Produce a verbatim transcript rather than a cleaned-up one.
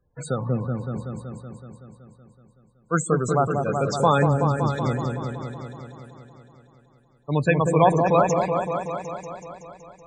So, first service left like that. That's fine. fine, fine, fine, fine. I'm going to take my foot off the clutch.